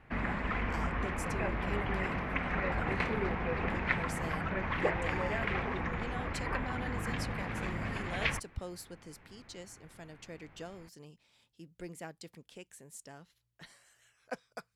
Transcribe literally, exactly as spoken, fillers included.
It's too good, person. You know, check him out on his Instagram. So he loves to post with his peaches in front of Trader Joe's, and he, he brings out different kicks and stuff.